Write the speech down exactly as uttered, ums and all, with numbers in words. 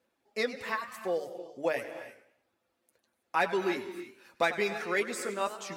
impactful way. I believe by being courageous enough to